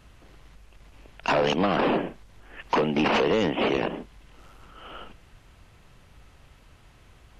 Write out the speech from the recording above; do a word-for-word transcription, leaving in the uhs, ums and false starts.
además con diferencias